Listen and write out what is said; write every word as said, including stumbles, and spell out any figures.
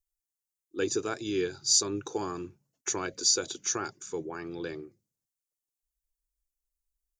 Later that year, Sun Quan tried to set a trap for Wang Ling.